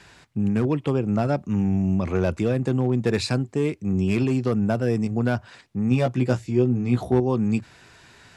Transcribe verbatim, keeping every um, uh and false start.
No he vuelto a ver nada mm, relativamente nuevo interesante, ni he leído nada de ninguna ni aplicación, ni juego, ni